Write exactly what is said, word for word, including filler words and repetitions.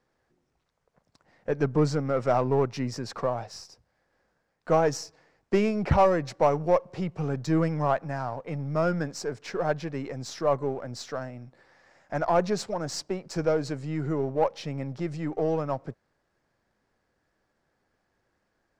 at the bosom of our Lord Jesus Christ. Guys, be encouraged by what people are doing right now in moments of tragedy and struggle and strain. And I just want to speak to those of you who are watching and give you all an opportunity.